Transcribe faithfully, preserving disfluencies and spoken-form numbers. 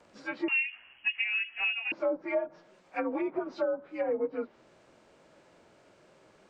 Associates, and we can serve P A, which is